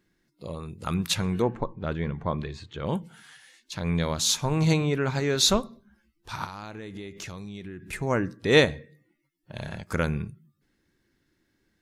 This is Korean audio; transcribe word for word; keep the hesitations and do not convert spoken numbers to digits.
또 남창도 포, 나중에는 포함되어 있었죠. 장래와 성행위를 하여서 바알에게 경의를 표할 때 에, 그런